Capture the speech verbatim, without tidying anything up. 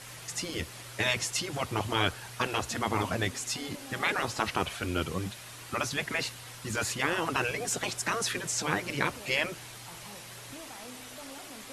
N X T. N X T wurde nochmal anders Thema, weil auch N X T im Main Roster stattfindet. Und nur das wirklich dieses Jahr und dann links, rechts ganz viele Zweige, die abgehen.